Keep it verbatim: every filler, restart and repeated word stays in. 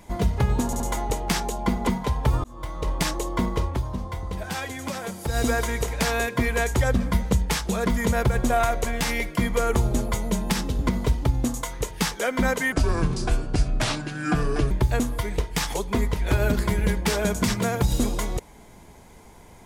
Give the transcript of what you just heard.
أيوة بسببك قادر أكمل وقت ما بتعب ليكي بروح لما بيبان قفل حضنك آخر باب مفتوح.